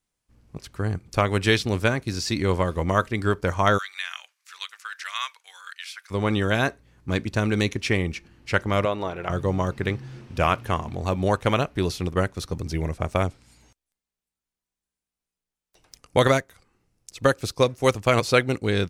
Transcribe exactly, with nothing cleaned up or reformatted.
That's great. Talking with Jason Levesque. He's the C E O of Argo Marketing Group. They're hiring now. If you're looking for a job or you're sick of the one you're at, might be time to make a change. Check them out online at argo marketing dot com. We'll have more coming up. You listen to The Breakfast Club on Z one oh five point five. Welcome back. It's the Breakfast Club, fourth and final segment with